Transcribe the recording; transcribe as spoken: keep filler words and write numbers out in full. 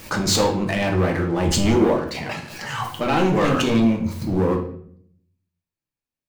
consultant ad writer like you are, Tim. But I'm thinking for